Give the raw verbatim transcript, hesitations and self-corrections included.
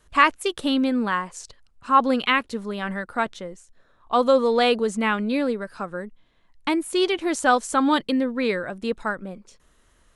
Patsy came in last, hobbling actively on her crutches, although the leg was now nearly recovered, and seated herself somewhat in the rear of the apartment.